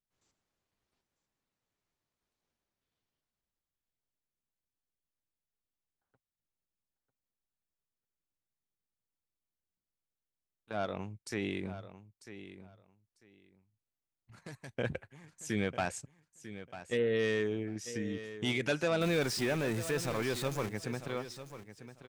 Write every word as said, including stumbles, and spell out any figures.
Claro, sí. Claro, sí. Claro, sí. Sí me pasa. Sí me pasa. Eh, sí. ¿Y qué Eh, tal te va en la sí. ¿Y universidad? qué Me tal te va dijiste en la desarrollo de universidad? Me software, ¿qué dijiste semestre desarrollo de vas? software, ¿qué semestre?